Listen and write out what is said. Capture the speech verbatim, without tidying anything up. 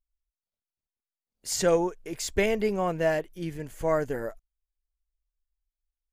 So expanding on that even farther,